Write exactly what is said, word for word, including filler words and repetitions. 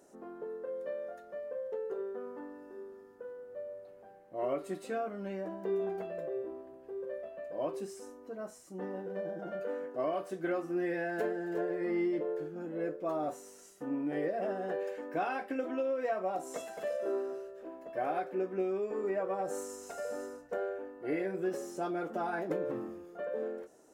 Очи czarne, oczy strasne, oczy grozные и припасные. Как люблю я вас, как люблю я вас in this summertime.